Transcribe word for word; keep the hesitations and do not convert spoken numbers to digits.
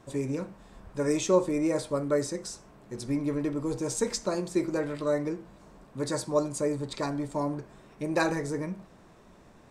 area. The ratio of area is one by six. It's been given to you because there are six times the equilateral triangle which are small in size, which can be formed in that hexagon.